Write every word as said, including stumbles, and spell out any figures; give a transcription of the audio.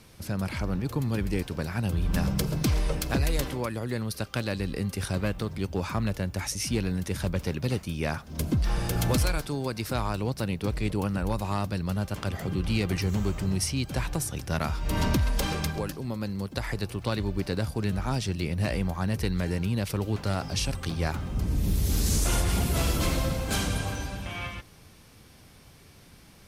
فمرحبا بكم والبداية بالعناوين. الهيئة العليا المستقلة للانتخابات تطلق حملة تحسيسية للانتخابات البلدية. وزارة الدفاع الوطني تؤكد أن الوضع بالمناطق الحدودية بالجنوب التونسي تحت السيطرة. والأمم المتحدة تطالب بتدخل عاجل لإنهاء معاناة المدنيين في الغوطة الشرقية.